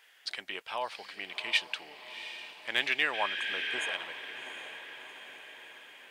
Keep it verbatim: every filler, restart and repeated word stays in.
This can be a powerful communication tool. An engineer wanted to make this animation.